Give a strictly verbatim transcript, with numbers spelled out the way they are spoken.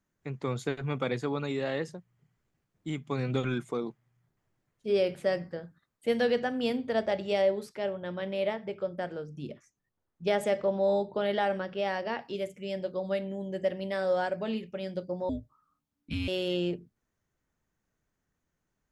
Entonces me parece buena idea esa y poniéndole el fuego. Sí, exacto. Siento que también trataría de buscar una manera de contar los días, ya sea como con el arma que haga, ir escribiendo como en un determinado árbol, ir poniendo como eh,